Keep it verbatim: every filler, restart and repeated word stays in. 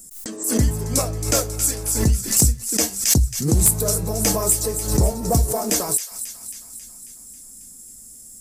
Mister Bombastic, Bomba Fantastic.